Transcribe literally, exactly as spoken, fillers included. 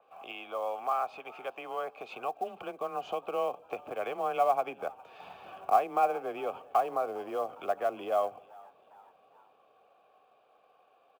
Y lo más significativo es que si no cumplen con nosotros, te esperaremos en la bajadita. Ay, Madre de Dios, ay, Madre de Dios, la que has liado.